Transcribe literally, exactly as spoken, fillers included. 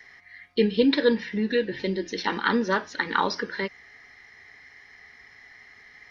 Im hinteren Flügel befindet sich am Ansatz ein ausgeprägter